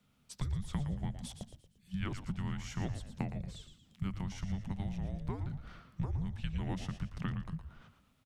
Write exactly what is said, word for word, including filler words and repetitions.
Стаття цього випуску. Я сподіваюся, що вам сподобалось. Для того, щоб ми продовжували далі, нам необхідна ваша підтримка.